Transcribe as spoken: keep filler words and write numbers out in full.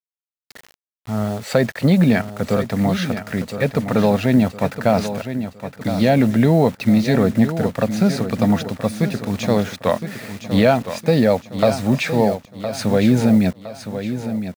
Сайт Книгли, который ты можешь открыть, это продолжение в подкастах. Я люблю оптимизировать некоторые процессы, потому что, по сути, получалось что? Я стоял, озвучивал свои заметки.